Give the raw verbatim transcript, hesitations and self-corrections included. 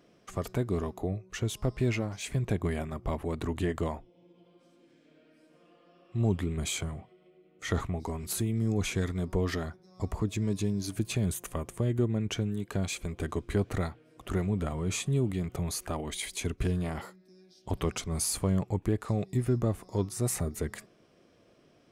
czwartego roku przez papieża świętego Jana Pawła drugiego. Módlmy się. Wszechmogący i miłosierny Boże, obchodzimy dzień zwycięstwa Twojego męczennika świętego Piotra, któremu dałeś nieugiętą stałość w cierpieniach. Otocz nas swoją opieką i wybaw od zasadzek